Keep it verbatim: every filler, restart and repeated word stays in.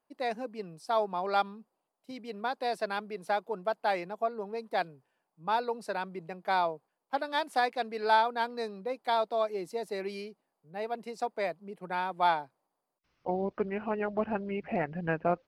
มีแต่เฮือบินเช้าเหมาลำที่บินมาแต่สนามบินสากลวัดไต่นครหลวงเวียงจันทน์มาลงสนามบินดังกล่าวพนักงานสายการบินลาวนางหนึ่งได้กล่าวต่อเอเชียเสรีในวันที่ยี่สิบแปดมิถุนายนว่าโอ้ตอนนี้เฮายังบ่ทันมีแผนเท่านะเจ้า